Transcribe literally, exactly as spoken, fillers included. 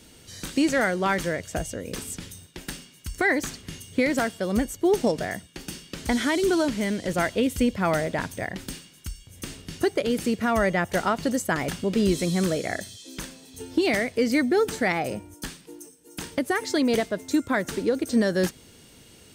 These are our larger accessories. First, here's our filament spool holder. And hiding below him is our A C power adapter. Put the A C power adapter off to the side, we'll be using him later. Here is your build tray. It's actually made up of two parts, but you'll get to know those